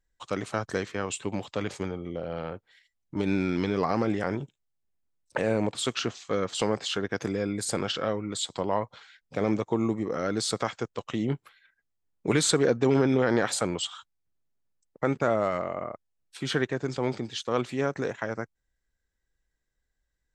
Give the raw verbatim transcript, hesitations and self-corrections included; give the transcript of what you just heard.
مختلفة، هتلاقي فيها أسلوب مختلف من ال من من العمل يعني. آه، ما تثقش في في سمعة الشركات اللي هي اللي لسه ناشئة واللي لسه طالعة. الكلام ده كله بيبقى لسه تحت التقييم، ولسه بيقدموا منه يعني أحسن نسخ. فأنت في شركات أنت ممكن تشتغل فيها تلاقي حياتك